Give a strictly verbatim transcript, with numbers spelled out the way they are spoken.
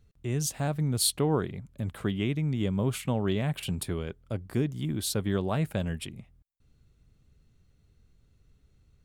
Is having the story and creating the emotional reaction to it a good use of your life energy?